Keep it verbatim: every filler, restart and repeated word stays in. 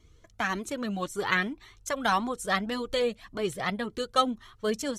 tám trên mười một dự án, trong đó một dự án bê o tê, bảy dự án đầu tư công với chiều